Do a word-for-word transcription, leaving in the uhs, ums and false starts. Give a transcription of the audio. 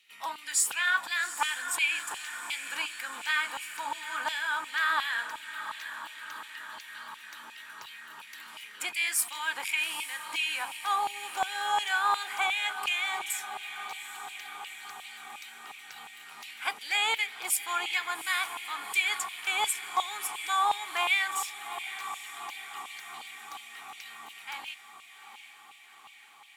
Om de straatlantaarn zit en drinken bij de volle maan. Dit is voor degene die je overal herkent. Het leven is voor jou en mij, want dit is ons moment.